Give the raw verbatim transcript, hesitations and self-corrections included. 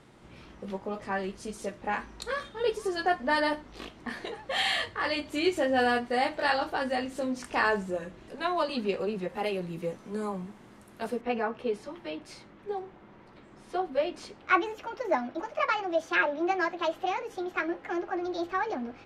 Eu vou colocar a Letícia pra... Ah, a Letícia já tá... A Letícia já dá até pra ela fazer a lição de casa. Não, Olivia. Olivia, peraí, Olivia. Não. Ela foi pegar o quê? Sorvete. Não. Sorvete. Aviso de contusão. Enquanto trabalha no vestiário, Linda nota que a estrela do time está mancando quando ninguém está olhando.